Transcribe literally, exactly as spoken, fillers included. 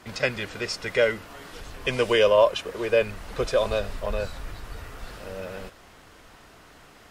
Intended for this to go in the wheel arch, but we then put it on a on a